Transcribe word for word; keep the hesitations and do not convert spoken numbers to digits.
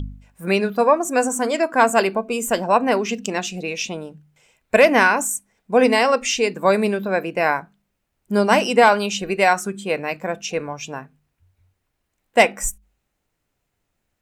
V minútovom sme zasa nedokázali popísať hlavné úžitky našich riešení. Pre nás boli najlepšie dvojminútové videá, no najideálnejšie videá sú tie najkratšie možné. Text.